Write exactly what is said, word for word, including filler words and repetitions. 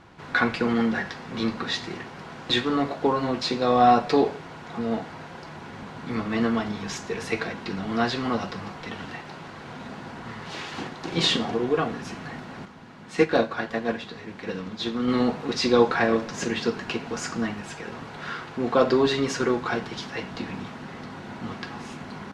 環境問題とリンクしている。自分の心の内側とこの今目の前に映ってる世界っていうのは同じものだと思っているので、一種のホログラムですよね。世界を変えたがる人がいるけれども、自分の内側を変えようとする人って結構少ないんですけれども、僕は同時にそれを変えていきたいっていうふうに思ってます。